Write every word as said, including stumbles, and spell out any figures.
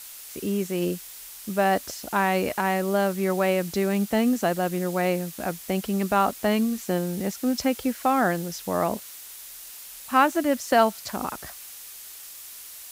It's easy. But I I love your way of doing things. I love your way of, of thinking about things, and it's going to take you far in this world. Positive self-talk.